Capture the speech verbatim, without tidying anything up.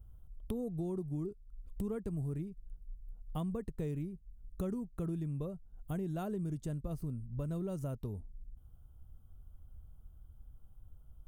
तो गोड गूळ, तुरट मोहरी, आंबट कैरी, कडू कडुलिंब आणि लाल मिरच्यांपासून बनवला जातो.